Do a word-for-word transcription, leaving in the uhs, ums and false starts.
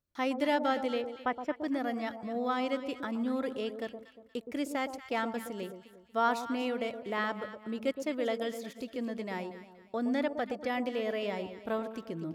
ഹൈദരാബാദിലെ പച്ചപ്പ് നിറഞ്ഞ മൂവായിരത്തി അഞ്ഞൂറ് ഏക്കർ ഇക്രിസാറ്റ് ക്യാമ്പസിലെ വാർഷ്നെയുടെ ലാബ് മികച്ച വിളകൾ സൃഷ്ടിക്കുന്നതിനായി ഒന്നര പതിറ്റാണ്ടിലേറെയായി പ്രവർത്തിക്കുന്നു.